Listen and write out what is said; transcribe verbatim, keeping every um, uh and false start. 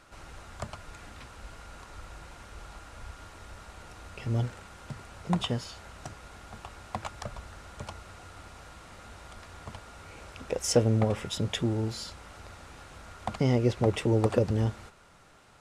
Come on, inches. Got seven more for some tools. Yeah, I guess more tool lookup now.